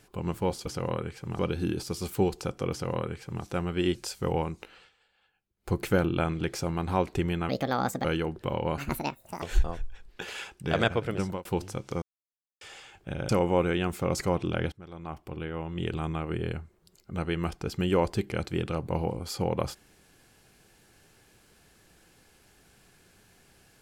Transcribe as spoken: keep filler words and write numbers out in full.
Men för oss var så liksom, var det hus och så fortsätter det så liksom, att ja, men vi är två på kvällen liksom en halvtimme innan vi börjar jobba och alltså det, så. Ja. Det, jag är med på premissen. De bara fortsätter. Så var det att jämföra skadeläget mellan Napoli och Milan när vi, när vi möttes, men jag tycker att vi drabbar oss hårdast.